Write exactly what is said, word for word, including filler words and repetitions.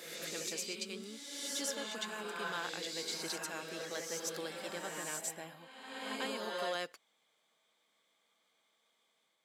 Jsem přesvědčení, že své počátky má až ve čtyřicátých letech století devatenáctého a jeho kolébku